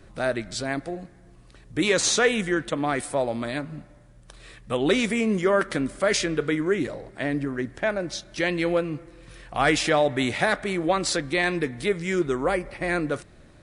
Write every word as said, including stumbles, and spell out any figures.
that example. Be a savior to my fellow man, believing your confession to be real and your repentance genuine. I shall be happy once again to give you the right hand of